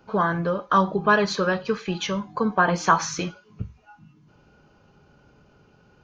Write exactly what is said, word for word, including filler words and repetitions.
Quando, a occupare il suo vecchio ufficio, compare Sassi.